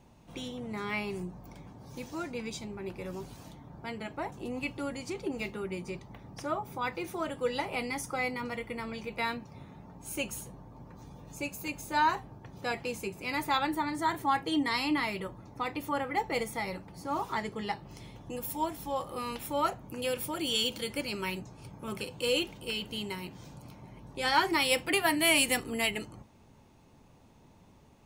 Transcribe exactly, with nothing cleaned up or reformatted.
nine. இப்போ division பண்ணிக்கிறோம். பண்றப்ப இங்க two digit இங்க two digit. So forty-four குள்ள என்ன ஸ்கொயர் நம்பர் இருக்கு நம்மள்கிட்ட? six. six six are thirty-six. ஏனா seven sevens are forty-nine ஆயிடும். forty-four விட பெருசாயிடும். So அதுக்குள்ள இங்க four four இங்க ஒரு four eight இருக்கு ரிமைன். Okay eight eighty-nine. யாராவது நான் எப்படி வந்து இது